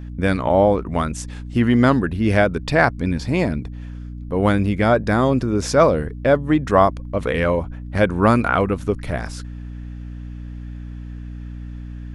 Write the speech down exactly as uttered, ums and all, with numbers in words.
Then all at once he remembered he had the tap in his hand, but when he got down to the cellar, every drop of ale had run out of the cask.